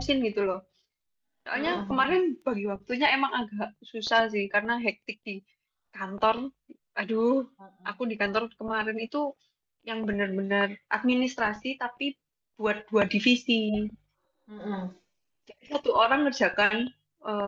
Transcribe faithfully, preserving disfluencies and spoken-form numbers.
fokusin gitu loh. Soalnya hmm. kemarin bagi waktunya emang agak susah sih karena hektik di kantor. Aduh, hmm. aku di kantor kemarin itu yang benar-benar administrasi tapi buat dua divisi. Hmm. Jadi satu orang ngerjakan uh,